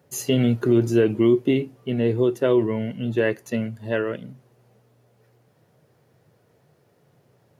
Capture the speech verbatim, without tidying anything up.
The scene includes a groupie in a hotel room injecting heroin.